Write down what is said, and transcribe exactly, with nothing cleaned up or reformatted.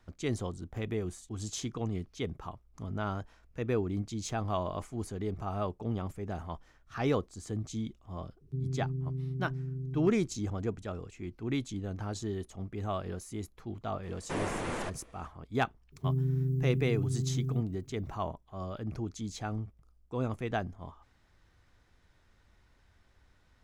箭手只配备五十七公里的舰炮，那配备五零机枪、副射链炮，还有公羊飞弹，还有直升机一架。那独立级就比较有趣，独立级呢，它是从编号 L C S 二 到 L C S 三十八一样，配备五十七公里的舰炮、N 二 机枪、公羊飞弹。